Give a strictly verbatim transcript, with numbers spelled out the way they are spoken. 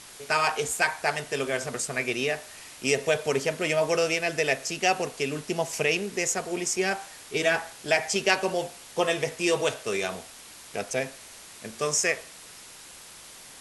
estaba exactamente lo que esa persona quería. Y después, por ejemplo, yo me acuerdo bien el de la chica, porque el último frame de esa publicidad era la chica como con el vestido puesto, digamos. ¿Cachai? Entonces,